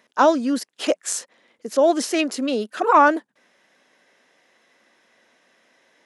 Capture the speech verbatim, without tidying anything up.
I'll use kicks. It's all the same to me. Come on.